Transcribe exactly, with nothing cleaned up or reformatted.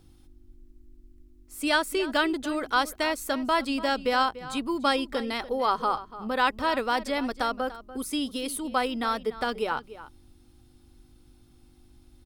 सियासी गंढ जोड़ आस्तै संभाजी दा ब्याह् जिवुबाई कन्नै होआ हा, मराठा रवाजै मताबक उसी येसुबाई नांऽ दित्ता गेआ।